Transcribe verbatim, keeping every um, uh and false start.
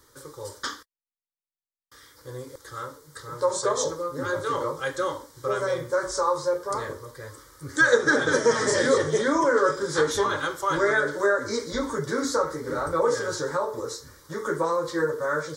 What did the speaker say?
difficult. Any con conversation about that? I don't. I don't. But well, I mean, that, that solves that problem. Yeah, okay. you, you are in a position I'm fine, I'm fine, where where you could do something about it. Most yeah. of us are helpless. You could volunteer in a parish.